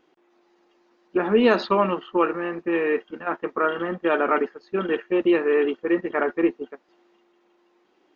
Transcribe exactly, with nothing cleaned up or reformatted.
Las vías son usualmente destinadas temporalmente a la realización de ferias de diferentes características.